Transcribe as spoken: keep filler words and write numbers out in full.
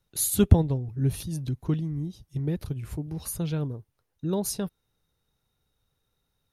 Cependant, le fils de Coligny est maître du faubourg Saint-Germain, l'ancien